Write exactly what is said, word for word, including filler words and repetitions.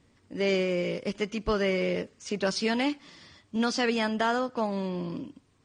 de este tipo de situaciones no se habían dado con,